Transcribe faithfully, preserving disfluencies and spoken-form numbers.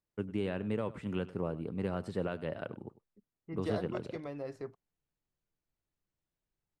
रख दिया यार, मेरा ऑप्शन गलत करवा दिया, मेरे हाथ से चला गया यार वो। ये डोसा चला जानबूझ के गया। मैंने ऐसे